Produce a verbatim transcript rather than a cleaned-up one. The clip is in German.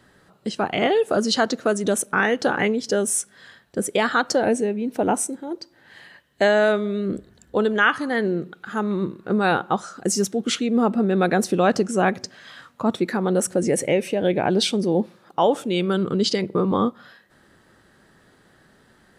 Ich war elf, also ich hatte quasi das Alter eigentlich, das, das er hatte, als er Wien verlassen hat. Ähm, und im Nachhinein haben immer, auch als ich das Buch geschrieben habe, haben mir immer ganz viele Leute gesagt, Gott, wie kann man das quasi als Elfjährige alles schon so aufnehmen? Und ich denke mir immer,